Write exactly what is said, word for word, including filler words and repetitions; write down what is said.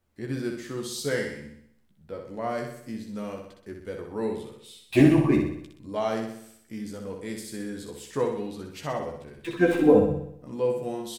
It is a true saying that life is not a bed of roses. Life is an oasis of struggles and challenges. And loved ones